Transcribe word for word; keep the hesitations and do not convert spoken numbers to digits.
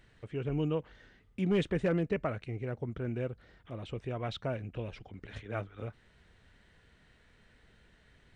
desafíos del mundo, y muy especialmente para quien quiera comprender a la sociedad vasca en toda su complejidad, ¿verdad?